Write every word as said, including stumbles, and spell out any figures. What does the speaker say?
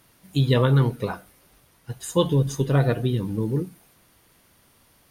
I llevant en clar: et fot o et fotrà garbí amb núvol?